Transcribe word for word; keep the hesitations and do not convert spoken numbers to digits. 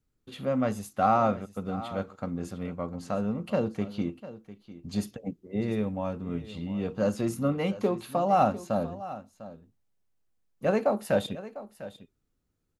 estiver mais estável, quando eu não estiver com a cabeça meio bagunçada, eu não quero ter que despender uma hora do meu dia, pra às vezes não nem ter o que falar, sabe? E é legal que você acha.